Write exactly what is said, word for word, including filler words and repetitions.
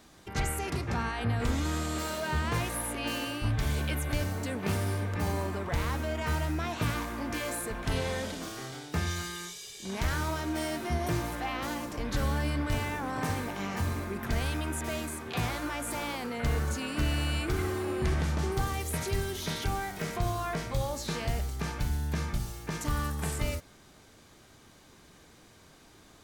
Just say goodbye now. Ooh, I see. It's victory. Pulled a rabbit out of my hat and disappeared. Now I'm living fat, enjoying where I'm at, reclaiming space and my sanity. Life's too short for bullshit. Toxic.